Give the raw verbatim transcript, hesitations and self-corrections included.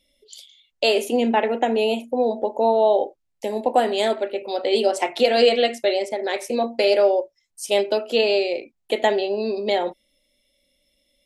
Eh, sin embargo, también es como un poco, tengo un poco de miedo porque como te digo, o sea, quiero vivir la experiencia al máximo, pero siento que, que también me da un